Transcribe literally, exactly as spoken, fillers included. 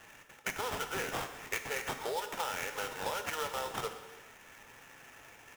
Because of this, it takes more time and larger amounts of